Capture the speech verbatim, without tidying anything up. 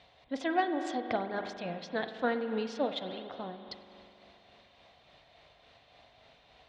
Mister Reynolds had gone upstairs, not finding me socially inclined.